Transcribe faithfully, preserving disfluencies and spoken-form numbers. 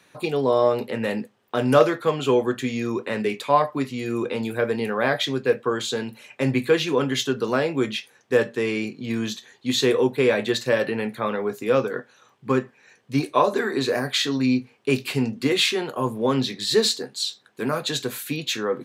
walking along, and then another comes over to you and they talk with you and you have an interaction with that person, and because you understood the language that they used, you say, okay, I just had an encounter with the other. But the other is actually a condition of one's existence. They're not just a feature of